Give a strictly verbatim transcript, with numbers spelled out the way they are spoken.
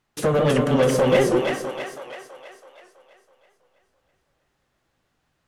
questão da manipulação mesmo?